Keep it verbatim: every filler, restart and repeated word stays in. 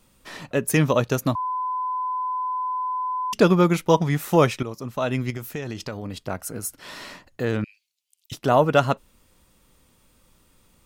Erzählen wir euch das noch. Darüber gesprochen, wie furchtlos und vor allen Dingen wie gefährlich der Honigdachs ist. Ähm, ich glaube, da habt